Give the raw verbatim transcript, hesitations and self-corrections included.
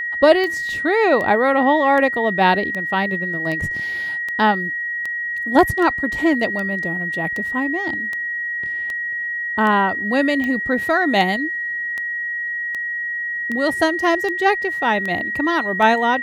But it's true. I wrote a whole article about it. You can find it in the links. Um, let's not pretend that women don't objectify men. Uh, women who prefer men will sometimes objectify men. Come on, we're biologically